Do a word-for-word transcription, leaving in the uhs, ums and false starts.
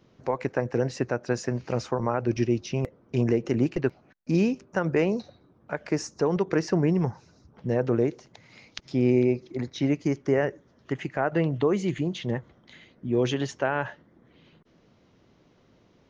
pó que está entrando, se está sendo transformado direitinho em leite líquido. E também a questão do preço mínimo, né, do leite, que ele tinha que ter, ter ficado em dois reais e vinte, né? E hoje ele está